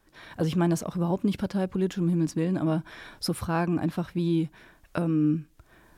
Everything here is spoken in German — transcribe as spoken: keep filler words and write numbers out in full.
Also ich meine das auch überhaupt nicht parteipolitisch, um Himmels Willen, aber so Fragen einfach wie, ähm,